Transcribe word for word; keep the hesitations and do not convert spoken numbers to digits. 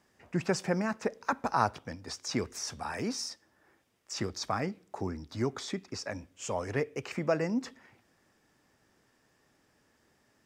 Durch das vermehrte Abatmen des C O zwei, C O zwei, Kohlendioxid ist ein Säureäquivalent,